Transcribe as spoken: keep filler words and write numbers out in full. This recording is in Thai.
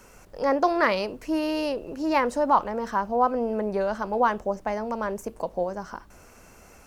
งั้นตรงไหนพี่พี่แยมช่วยบอกได้ไหมคะเพราะว่ามันมันเยอะค่ะเมื่อวานโพสต์ไปตั้งประมาณสิบกว่าโพสต์อะค่ะ